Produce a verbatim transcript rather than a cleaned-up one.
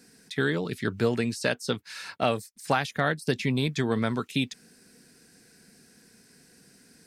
material if you're building sets of, of flashcards that you need to remember key